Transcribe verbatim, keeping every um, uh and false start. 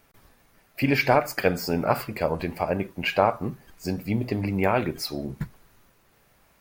Viele Staatsgrenzen in Afrika und den Vereinigten Staaten sind wie mit dem Lineal gezogen.